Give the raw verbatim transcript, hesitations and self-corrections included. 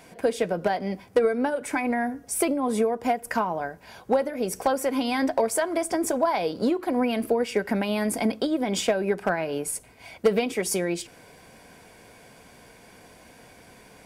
Push of a button, the remote trainer signals your pet's collar. Whether he's close at hand or some distance away, you can reinforce your commands and even show your praise. The Venture Series